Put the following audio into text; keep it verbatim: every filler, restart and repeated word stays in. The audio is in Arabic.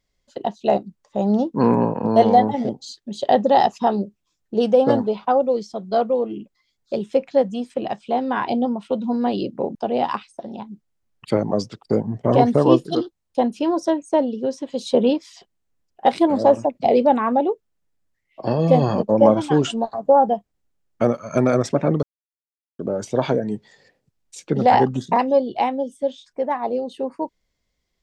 في الافلام، فاهمني؟ ده اللي انا مش مش قادره افهمه، ليه دايما فاهم. بيحاولوا يصدروا ال- الفكره دي في الافلام، مع ان المفروض هم يبقوا بطريقه احسن يعني. فاهم قصدك، فاهم فاهم كان فاهم في قصدك. فيلم كان في مسلسل ليوسف الشريف، اخر اه مسلسل تقريبا عمله، كان اه ما بيتكلم عن اعرفوش. الموضوع ده. انا انا انا سمعت عنه، بس الصراحه يعني حسيت ان الحاجات لا، دي. اعمل اعمل سيرش كده عليه وشوفه.